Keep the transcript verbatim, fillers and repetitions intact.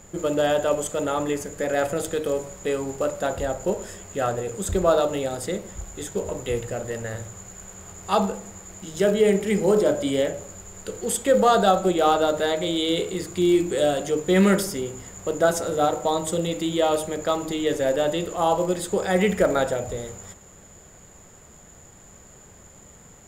भी बंदा आया था आप उसका नाम ले सकते हैं रेफरेंस के तौर पे ऊपर, ताकि आपको याद रहे। उसके बाद आपने यहाँ से इसको अपडेट कर देना है। अब जब ये एंट्री हो जाती है तो उसके बाद आपको याद आता है कि ये इसकी जो पेमेंट थी वो दस हज़ार पाँच सौ नहीं थी, या उसमें कम थी या ज़्यादा थी। तो आप अगर इसको एडिट करना चाहते हैं